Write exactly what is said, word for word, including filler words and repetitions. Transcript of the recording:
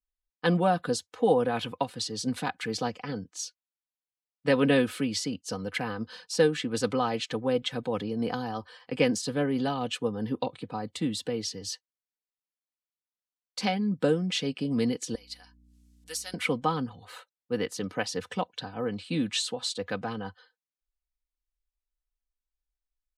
and workers poured out of offices and factories like ants. There were no free seats on the tram, so she was obliged to wedge her body in the aisle against a very large woman who occupied two spaces. Ten bone-shaking minutes later, the central Bahnhof, with its impressive clock tower and huge swastika banner,